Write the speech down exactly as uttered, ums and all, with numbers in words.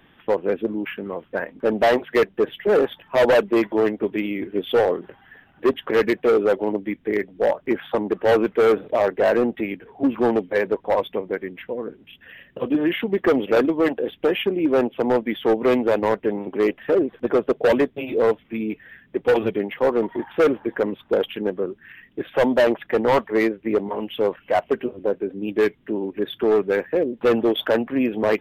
for resolution of banks. When banks get distressed, how are they going to be resolved? Which creditors are going to be paid what? If some depositors are guaranteed, who's going to bear the cost of that insurance? Now, this issue becomes relevant, especially when some of the sovereigns are not in great health, because the quality of the deposit insurance itself becomes questionable. If some banks cannot raise the amounts of capital that is needed to restore their health, then those countries might